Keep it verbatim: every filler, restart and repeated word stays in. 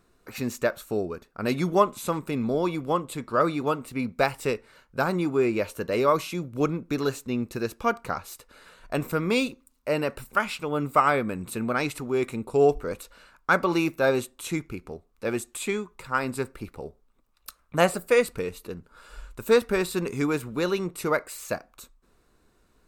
action steps forward. I know you want something more, you want to grow, you want to be better than you were yesterday, or else you wouldn't be listening to this podcast. And for me, in a professional environment, and when I used to work in corporate, I believe there is two people. There is two kinds of people. There's the first person. The first person who is willing to accept